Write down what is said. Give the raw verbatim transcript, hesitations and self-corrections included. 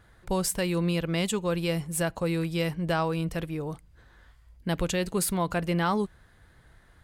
postaju Mir Međugorje za koju je dao intervju. Na početku smo kardinalu